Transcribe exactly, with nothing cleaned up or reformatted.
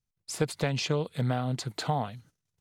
substantial amount of time.